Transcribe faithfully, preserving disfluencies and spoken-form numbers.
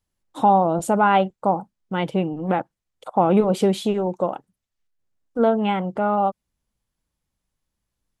ขอสบายก่อนหมายถึงแบบขออยู่ชิลๆก่อนเลิกงานก็